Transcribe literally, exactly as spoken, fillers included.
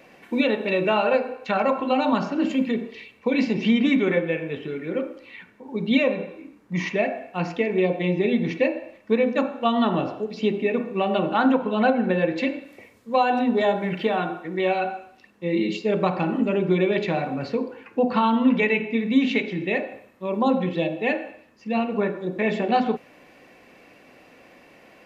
Bu yönetmeliğe dayanarak çağrı kullanamazsınız çünkü polisin fiili görevlerinde söylüyorum. Diğer güçler, asker veya benzeri güçler görevde kullanılamaz. Polis yetkileri kullanılamaz. Ancak kullanabilmeler için valinin veya mülki veya e, İçişleri Bakanı'nın onları göreve çağırması, o kanunun gerektirdiği şekilde normal düzende silahlı kuvvetleri personel nasıl